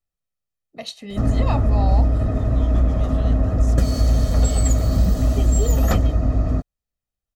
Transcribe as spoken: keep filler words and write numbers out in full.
Bah, je te l'ai dit avant. Non, mais oui, mais j'avais pas dit ça. Je t'ai dit, je t'ai dit.